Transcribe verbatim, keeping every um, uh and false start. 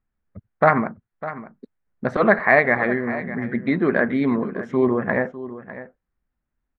فاهمك فاهمك. بس اقول لك حاجه يا حبيبي، مش بالجديد والقديم والاصول والحاجات.